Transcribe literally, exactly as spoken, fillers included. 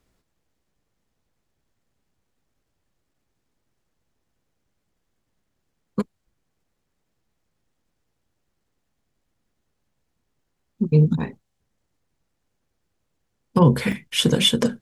明白。OK，是的，是的。